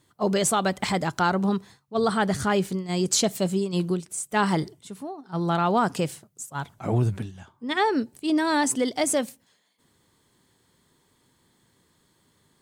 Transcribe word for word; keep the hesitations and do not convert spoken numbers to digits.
أو بإصابة أحد أقاربهم، والله هذا خايف إنه يتشفى فيني، يقول تستاهل. شوفوا الله رواه كيف صار. أعوذ بالله. نعم في ناس للأسف